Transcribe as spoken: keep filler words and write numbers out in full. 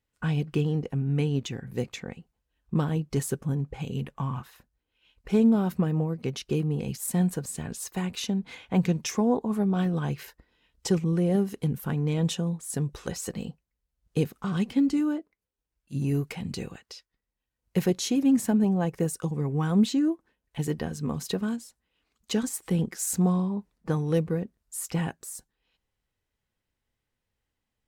I had gained a major victory. My discipline paid off. Paying off my mortgage gave me a sense of satisfaction and control over my life to live in financial simplicity. If I can do it, you can do it. If achieving something like this overwhelms you, as it does most of us, just think small, deliberate steps.